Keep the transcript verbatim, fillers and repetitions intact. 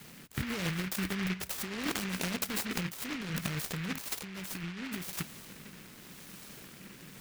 Hier wird die Induktion einer deutlichen Empfindung ausgenutzt, um das Immunsystem